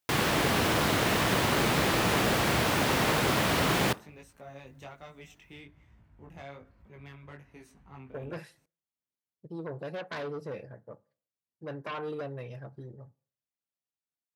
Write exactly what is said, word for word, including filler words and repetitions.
In the sky, Jaka wished he would have remembered his ผมก็ umbrella. บางทีผมก็แค่ไปเฉยๆครับแบบเหมือนตอนเรียนอะไรอย่างเงี้ยครับพี่